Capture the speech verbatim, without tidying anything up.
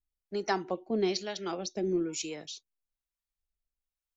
Ni tampoc coneix les noves tecnologies.